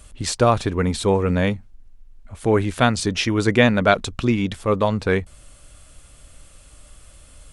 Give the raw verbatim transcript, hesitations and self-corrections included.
He started when he saw Renee, for he fancied she was again about to plead for Dante.